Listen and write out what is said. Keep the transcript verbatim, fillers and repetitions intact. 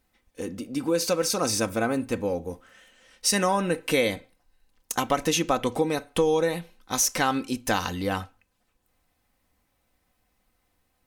Eh, di, di questa persona si sa veramente poco, se non che ha partecipato come attore a Scam Italia.